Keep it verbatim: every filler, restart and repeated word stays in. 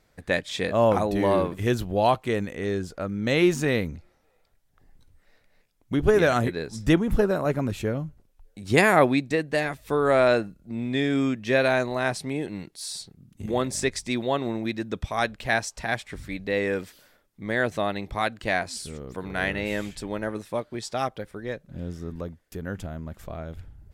at that shit. Oh, I dude, love his walk-in is amazing. We played yeah, that on. It is. Did we play that like on the show? Yeah, we did that for uh, New Jedi and Last Mutants yeah. one sixty-one when we did the podcast catastrophe day of marathoning podcasts so from gross. nine a.m. to whenever the fuck we stopped. I forget. It was uh, like dinner time, like five.